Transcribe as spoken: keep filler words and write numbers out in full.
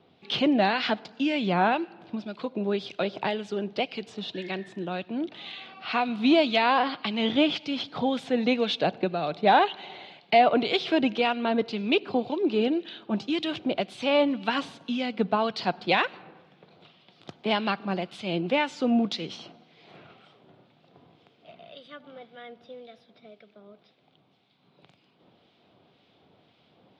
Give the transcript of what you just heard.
Kinder habt ihr ja, ich muss mal gucken, wo ich euch alle so entdecke zwischen den ganzen Leuten, haben wir ja eine richtig große Lego-Stadt gebaut, ja? Äh, und ich würde gern mal mit dem Mikro rumgehen und ihr dürft mir erzählen, was ihr gebaut habt, ja? Wer mag mal erzählen? Wer ist so mutig? Ich habe mit meinem Team das Hotel gebaut.